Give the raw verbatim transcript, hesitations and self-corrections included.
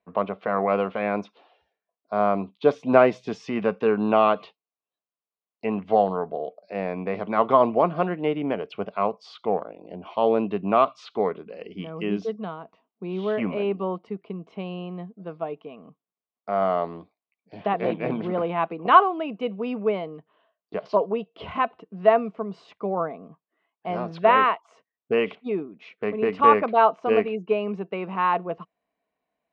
a bunch of fair weather fans. Um, just nice to see that they're not invulnerable. And they have now gone one hundred eighty minutes without scoring. And Holland did not score today. He no, is he did not. We were human. able to contain the Viking. Um, that made and, me and, really happy. Not only did we win, yes. but we kept them from scoring. And yeah, that's, that's big, huge. Big, when you big, talk big, about some big. of these games that they've had with